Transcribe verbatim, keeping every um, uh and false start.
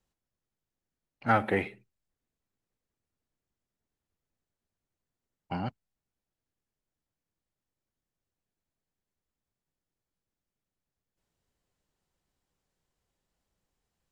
Ah, ok. Ah,